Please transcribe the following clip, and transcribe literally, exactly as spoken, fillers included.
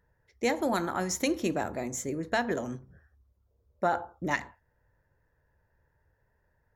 The other one I was thinking about going to see was Babylon, but no.